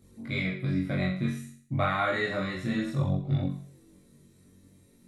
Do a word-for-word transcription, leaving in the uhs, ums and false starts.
que pues diferentes bares a veces o como